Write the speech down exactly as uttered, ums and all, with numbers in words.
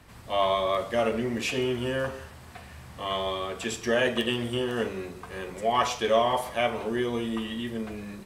Uh, got a new machine here. Uh, just dragged it in here and, and washed it off. Haven't really even